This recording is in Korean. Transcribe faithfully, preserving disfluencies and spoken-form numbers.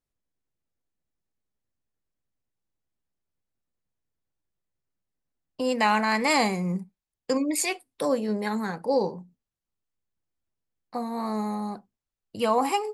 이 나라는 음식도 유명하고, 어,